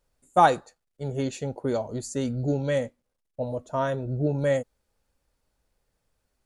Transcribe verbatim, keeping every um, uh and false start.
fight in Haitian Creole. You say gourmet. One more time, gourmet.